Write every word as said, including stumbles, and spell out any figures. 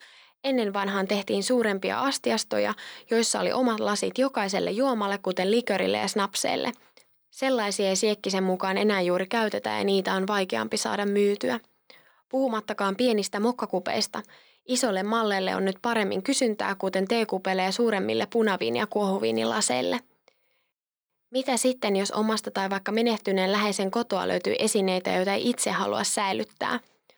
Ennen vanhaan tehtiin suurempia astiastoja, joissa oli omat lasit jokaiselle juomalle, kuten likörille ja snapseille. Sellaisia ei Siekkisen mukaan enää juuri käytetä ja niitä on vaikeampi saada myytyä. Puhumattakaan pienistä mokkakupeista. Isolle malleille on nyt paremmin kysyntää, kuten teekupeille ja suuremmille punaviini- ja kuohuviinilaseille. Mitä sitten, jos omasta tai vaikka menehtyneen läheisen kotoa löytyy esineitä, joita ei itse halua säilyttää?